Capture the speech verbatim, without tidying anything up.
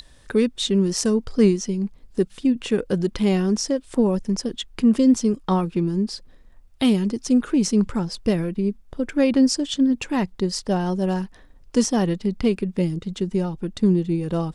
description was so pleasing, the future of the town set forth in such convincing arguments, and its increasing prosperity portrayed in such an attractive style that I decided to take advantage of the opportunity it offered.